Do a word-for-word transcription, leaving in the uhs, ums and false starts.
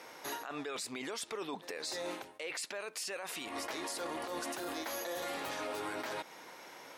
amb els millors productes. Expert Serafí.